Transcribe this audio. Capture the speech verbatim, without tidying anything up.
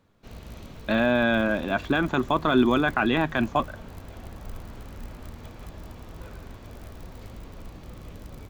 آه الافلام في الفتره اللي بقول لك عليها كان ف...